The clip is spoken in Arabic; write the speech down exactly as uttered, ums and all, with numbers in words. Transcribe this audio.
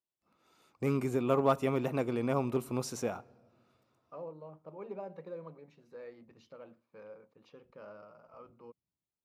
ننجز الاربع ايام اللي احنا جليناهم دول في نص ساعه. اه والله. طب قول لي بقى انت كده يومك بيمشي ازاي؟ بتشتغل في في الشركة او الدور؟